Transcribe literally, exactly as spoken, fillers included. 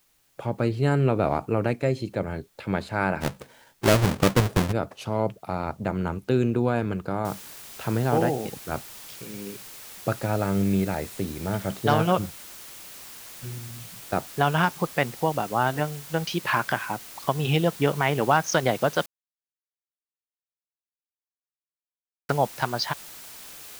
พอไปที่นั่นเราแบบว่าเราได้ใกล้ชิดกับธรรมชาติอะครับแล้วผมก็เป็นคนที่แบบชอบอ่าดำน้ำตื้นด้วยมันก็ทำให้เราโอ้ได้เห็นแบบโอเคปะการังมีหลายสีมากครับที่นั่นแล้วแล้วอืมแบบแล้วถ้าพูดเป็นพวกแบบว่าเรื่องเรื่องที่พักอะครับเขามีให้เลือกเยอะไหมหรือว่าส่วนใหญ่ก็จะสงบธรรมชาติ